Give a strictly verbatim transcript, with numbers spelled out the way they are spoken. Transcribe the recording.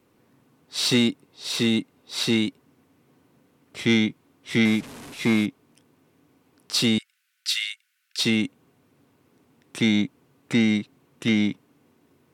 しししひひひちちちききき